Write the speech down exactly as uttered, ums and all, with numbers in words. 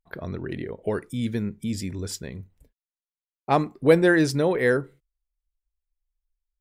on the radio, or even easy listening. Um, when there is no air,